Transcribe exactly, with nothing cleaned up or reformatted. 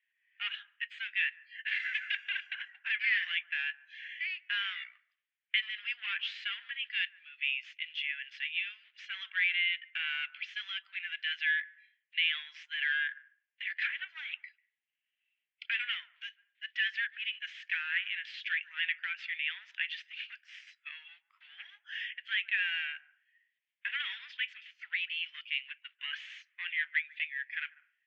Oh, it's so good. I really yeah. like that. Thank um, you. And then we watched so many good movies in June. So you celebrated uh, Priscilla, Queen of the Desert, nails that are, they're kind of like, I don't know, the, the desert meeting the sky in a straight line across your nails. I just think it looks so cool. It's like, uh, I don't know, almost makes them three D looking with the bus on your ring finger kind of